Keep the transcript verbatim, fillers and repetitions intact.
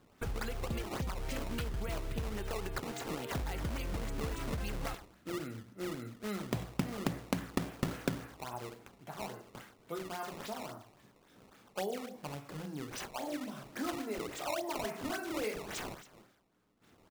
Mm, mm, mm, mm. Got it, got it. thirty-five of John. Oh my goodness, oh my goodness, oh my goodness.